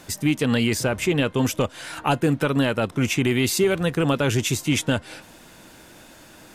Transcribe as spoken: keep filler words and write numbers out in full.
Действительно, есть сообщение о том, что от интернета отключили весь Северный Крым, а также частично